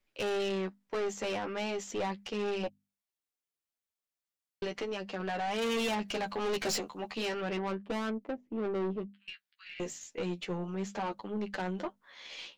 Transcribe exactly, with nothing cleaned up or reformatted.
eh, pues ella me decía que le tenía que hablar a ella, que la comunicación como que ya no era igual que antes, y yo le dije que pues eh, yo me estaba comunicando